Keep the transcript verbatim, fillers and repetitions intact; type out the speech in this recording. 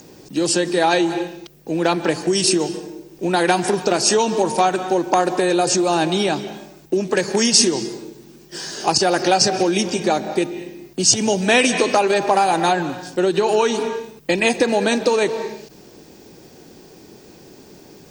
Yo sé que hay un gran prejuicio, una gran frustración por, far, por parte de la ciudadanía, un prejuicio hacia la clase política que hicimos mérito tal vez para ganarnos. Pero yo hoy, en este momento de